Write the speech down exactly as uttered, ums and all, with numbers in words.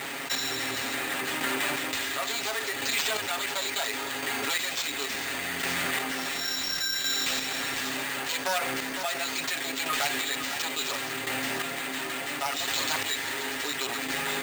নতুনভাবে তেত্রিশ জনের নামের তালিকায় রইলেন শীতল। এরপর ফাইনাল ইন্টারভিউর জন্য ডাক দিলেন চোদ্দ জন, তার মধ্যেও থাকলেন ওই তরুণ।